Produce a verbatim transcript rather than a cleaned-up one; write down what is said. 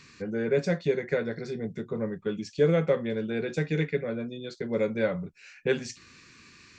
El de derecha quiere que haya crecimiento económico. El de izquierda también. El de derecha quiere que no haya niños que mueran de hambre. El de